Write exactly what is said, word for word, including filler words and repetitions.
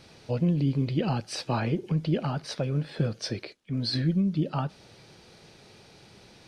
Im Norden liegen die A zwei und die A zweiundvierzig, im Süden die A